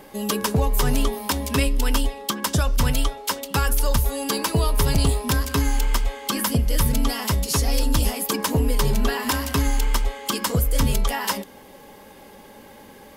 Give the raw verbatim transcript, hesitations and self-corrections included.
Who make me work funny, make money, chop money, bag so full, make me work funny. Isn't this not the shiny high stick who me limba? He goes to the God.